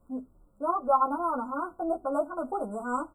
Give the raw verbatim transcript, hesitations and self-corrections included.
รอบร้อนนะเรานะฮะเป็นเด็กไปเลยทำไมพูดอย่างนี้ฮะ